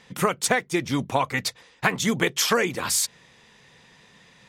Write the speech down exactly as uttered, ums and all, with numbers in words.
Protected you, Pocket, and you betrayed us.